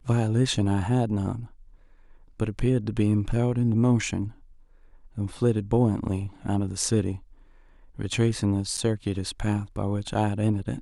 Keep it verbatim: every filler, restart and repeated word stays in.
Violation I had none, but appeared to be impelled into motion, and flitted buoyantly out of the city, retracing the circuitous path by which I had entered it.